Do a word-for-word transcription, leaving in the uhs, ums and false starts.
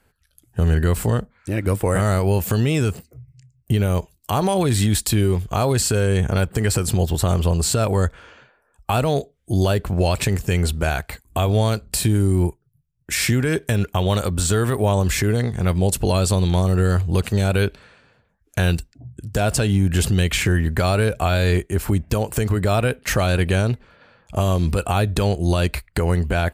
You want me to go for it? Yeah, go for it. All right. Well, for me, the, you know, I'm always used to, I always say, and I think I said this multiple times on the set, where I don't like watching things back. I want to shoot it and I want to observe it while I'm shooting and have multiple eyes on the monitor looking at it. And that's how you just make sure you got it. I, if we don't think we got it, try it again. Um, but I don't like going back